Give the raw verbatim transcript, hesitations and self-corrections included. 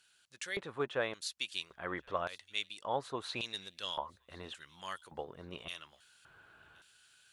The trait of which I am speaking, I replied, may be also seen in the dog, and is remarkable in the animal.